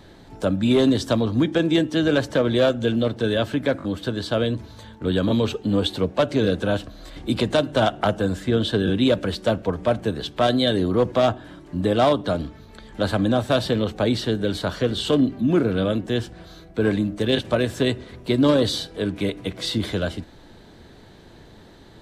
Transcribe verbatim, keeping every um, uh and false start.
También estamos muy pendientes de la estabilidad del norte de África, como ustedes saben, lo llamamos nuestro patio de atrás, y que tanta atención se debería prestar por parte de España, de Europa, de la OTAN. Las amenazas en los países del Sahel son muy relevantes, pero el interés parece que no es el que exige la situación.